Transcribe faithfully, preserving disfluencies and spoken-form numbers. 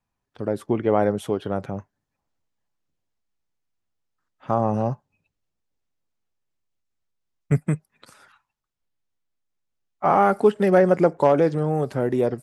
थोड़ा स्कूल के बारे में सोच रहा था। हाँ हाँ। आ कुछ नहीं भाई, मतलब कॉलेज में हूँ, थर्ड ईयर